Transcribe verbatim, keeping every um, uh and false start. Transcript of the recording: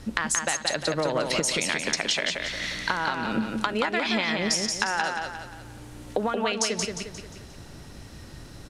aspect of the role of history and architecture. Um, on the other hand, uh, one way to